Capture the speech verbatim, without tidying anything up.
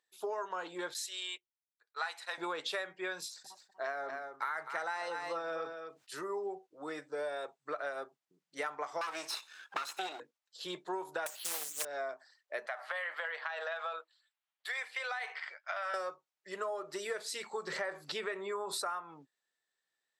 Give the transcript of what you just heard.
former U F C light heavyweight champions, um, Ankalaev uh, drew with uh, uh, Jan Blachowicz, but still he proved that he's uh, at a very, very high level. Do you feel like, uh, you know, the U F C could have given you some